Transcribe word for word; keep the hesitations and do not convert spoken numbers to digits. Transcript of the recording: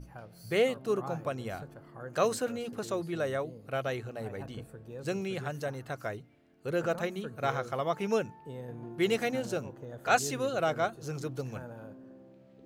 बे टुर कम्पानिया गावसोरनि फोसाव बिलाइयाव रादाय होनाय बायदि जोंनि हान्जानि थाखाय रोगाथाइनि राहा खालामाखैमोन, बेनिखायनो जों गासिबो रागा जोंजोबदोंमोन।